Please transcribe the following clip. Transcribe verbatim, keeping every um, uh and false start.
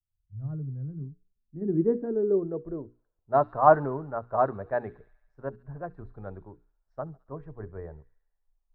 నాలుగు నెలలు నేను విదేశాలలో ఉన్నప్పుడు నా కారును నా కారు మెకానిక్ శ్రద్ధగా చూసుకున్నందుకు సంతోషపడిపోయాను.